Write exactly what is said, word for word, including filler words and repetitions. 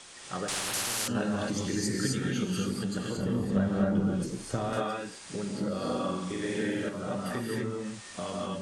Aber er hat halt diesen gewissen Kündigungsschutz und bringt ja trotzdem noch seinen Monat bezahlt und äh, Abfindungen.